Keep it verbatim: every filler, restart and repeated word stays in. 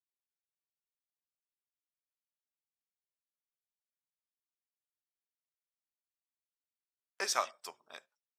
Esatto, eh.